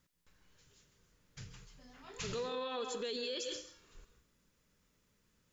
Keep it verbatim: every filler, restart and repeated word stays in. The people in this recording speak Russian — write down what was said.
Голова у тебя есть?